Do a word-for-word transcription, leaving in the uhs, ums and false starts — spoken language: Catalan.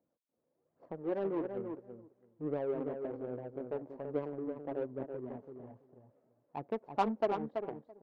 Senyora Lourdes, li deia la pagesa, que t'ensenyant-li un parell de pollastres. Aquests fan per vostè.